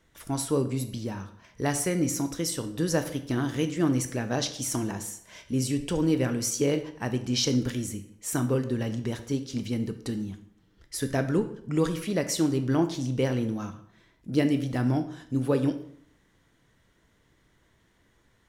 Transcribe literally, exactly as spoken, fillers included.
François-Auguste Billard. La scène est centrée sur deux Africains réduits en esclavage qui s'enlacent, les yeux tournés vers le ciel avec des chaînes brisées, symbole de la liberté qu'ils viennent d'obtenir. Ce tableau glorifie l'action des Blancs qui libèrent les Noirs. Bien évidemment, nous voyons